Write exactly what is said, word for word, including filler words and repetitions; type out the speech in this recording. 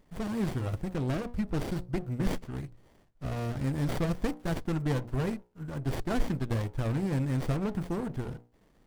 advisor. I think a lot of people, it's this big mystery. Uh, and, and so I think that's going to be a great uh, discussion today, Tony, and, and so I'm looking forward to it.